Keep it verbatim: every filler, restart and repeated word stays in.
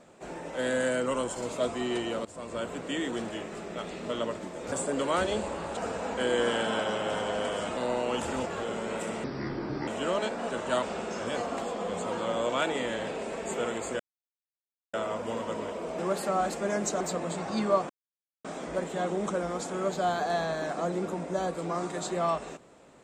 E loro sono stati abbastanza effettivi, quindi una bella partita. Testa in domani, e il primo eh, girone, cerchiamo, niente, domani e spero che sia buono per noi. Questa esperienza è positiva perché comunque la nostra rosa è all'incompleto, ma anche sia